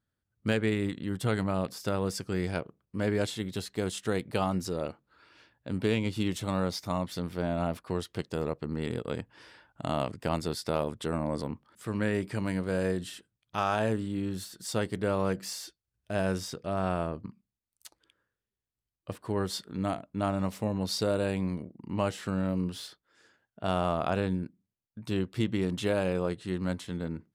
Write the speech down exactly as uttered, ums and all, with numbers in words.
Maybe you were talking about stylistically how maybe I should just go straight Gonzo. And being a huge Hunter S. Thompson fan, I, of course, picked that up immediately. Uh, the Gonzo style of journalism. For me, coming of age, I used psychedelics as, um, of course, not not in a formal setting, mushrooms. Uh, I didn't do P B and J like you mentioned in